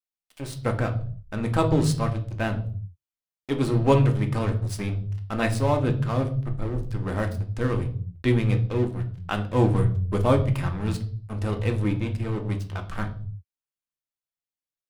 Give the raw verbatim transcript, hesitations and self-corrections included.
just struck up, and the couple started to dance. It was a wonderfully colourful scene, and I saw that Carl proposed to rehearse it thoroughly, doing it over and over without the cameras until every detail reached a perfect